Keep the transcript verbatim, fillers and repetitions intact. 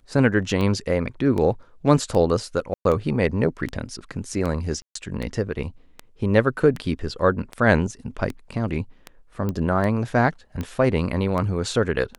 Senator James A. McDougall once told us that although he made no pretense of concealing his Eastern nativity, he never could keep his ardent friends in Pike County from denying the fact and fighting anyone who asserted it.